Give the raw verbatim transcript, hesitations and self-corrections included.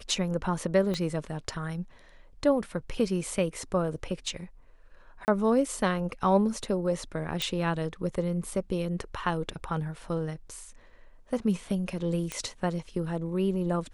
picturing the possibilities of that time. Don't for pity's sake spoil the picture." Her voice sank almost to a whisper as she added, with an incipient pout upon her full lips, "Let me think at least that if you had really loved